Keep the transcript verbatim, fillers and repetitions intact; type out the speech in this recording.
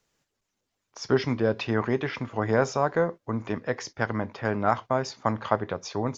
Zwischen der theoretischen Vorhersage und dem experimentellen Nachweis von Gravitation